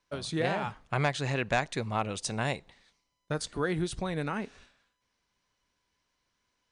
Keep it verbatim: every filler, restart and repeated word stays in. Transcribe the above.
Yeah. yeah. I'm actually headed back to Amado's tonight. That's great. Who's playing tonight?